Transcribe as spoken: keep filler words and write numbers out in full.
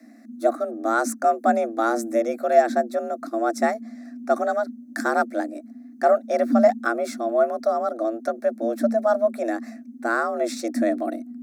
যখন bus company বাস দেরি করে আসার জন্য ক্ষমা চায় তখন আমার খারাপ লাগে, কারণ এর ফলে আমি সময় মতো আমার গন্তব্যে পৌঁছতে পারবো কিনা তাও নিশ্চিত হয়ে পড়ে।